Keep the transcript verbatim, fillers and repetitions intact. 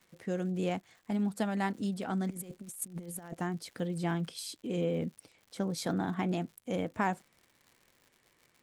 yapıyorum diye. Hani muhtemelen iyice analiz etmişsindir zaten çıkaracağın kişi, e, çalışanı hani e,